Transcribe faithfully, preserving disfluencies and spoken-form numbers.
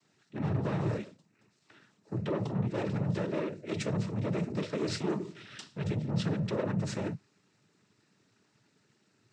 Hecho profundamente fallecido, a quien solamente van a pasar